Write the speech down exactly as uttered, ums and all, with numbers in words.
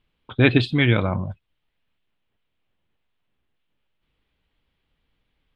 Kuzeye teslim ediyor adamlar.